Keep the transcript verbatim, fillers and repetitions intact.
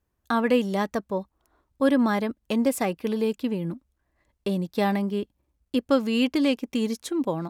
അവിടെ ഇല്ലാത്തപ്പോ ഒരു മരം എൻറെ സൈക്കിളിലേക്ക് വീണു. എനിക്കാണെങ്കി ഇപ്പോ വീട്ടിലേക്ക് തിരിച്ചും പോണം .